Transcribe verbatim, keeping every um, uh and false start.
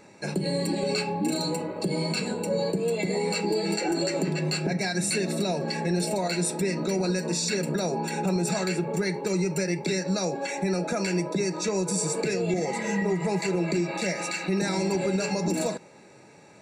I got a sick flow, and as far as the spit go, I let the shit blow. I'm as hard as a brick, though, you better get low. And I'm coming to get yours, this is spit wars. No room for them weak cats, and I don't open up, motherfucker.